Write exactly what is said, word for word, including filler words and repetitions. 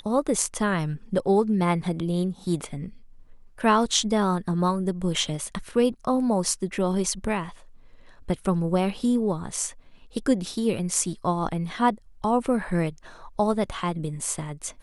All this time the old man had lain hidden, crouched down among the bushes, afraid almost to draw his breath. But from where he was, he could hear and see all, and had overheard all that had been said.